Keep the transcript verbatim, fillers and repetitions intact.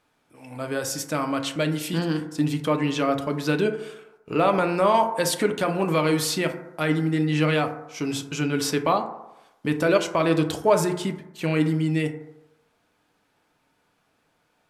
On avait assisté à un match magnifique. Mmh. C'est une victoire du Nigeria trois buts à deux. Là, maintenant, est-ce que le Cameroun va réussir à éliminer le Nigeria ? je ne, je ne le sais pas. Mais tout à l'heure, je parlais de trois équipes qui ont éliminé